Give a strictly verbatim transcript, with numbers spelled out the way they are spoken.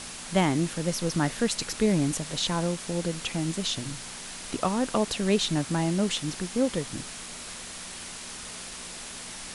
Then, for this was my first experience of the shadow-folded transition, the odd alteration of my emotions bewildered me.